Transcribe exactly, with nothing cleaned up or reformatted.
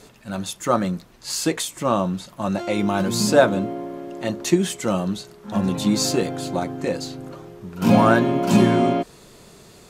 and I'm strumming six strums on the A minor seven and two strums on the G six like this. One, two,